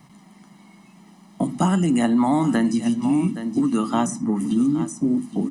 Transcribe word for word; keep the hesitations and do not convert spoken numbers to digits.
On parle également d'individus ou de races bovines ou autres.